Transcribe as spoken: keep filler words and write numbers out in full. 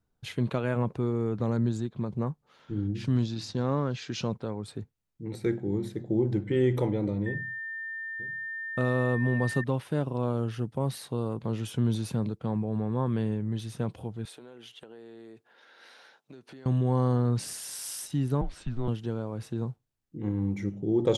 Je fais une carrière un peu dans la musique maintenant. Je suis Mhm. musicien et je suis chanteur aussi. C'est cool, c'est cool. Depuis combien d'années? Euh, bon, bah, ça doit faire, euh, je pense, euh, ben, je suis musicien depuis un bon moment, mais musicien professionnel, je dirais, depuis au moins six ans. Six ans, je dirais, ouais, six ans. Hmm, du coup, tu as